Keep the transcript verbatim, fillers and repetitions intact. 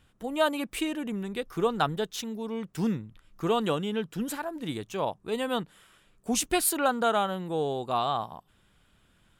본의 아니게 피해를 입는 게 그런 남자친구를 둔, 그런 연인을 둔 사람들이겠죠. 왜냐면 고시 패스를 한다라는 거가